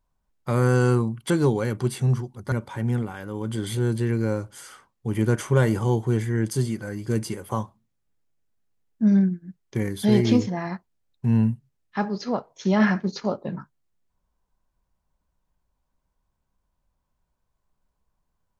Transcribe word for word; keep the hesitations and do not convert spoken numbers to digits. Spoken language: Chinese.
呃，这个我也不清楚，但是排名来的，我只是这个，我觉得出来以后会是自己的一个解放。嗯，对，所以听所以起来嗯，还不错，体验还不错，对吗？